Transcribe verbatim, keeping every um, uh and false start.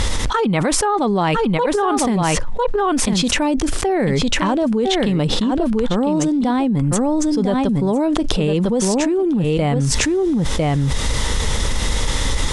I never saw the like. I never what saw nonsense. the like. What nonsense? And she tried the third, she tried out of which third, came a heap of which pearls and diamonds, pearls and so diamonds, that the floor of the cave so was strewn with them. Was strewn with them.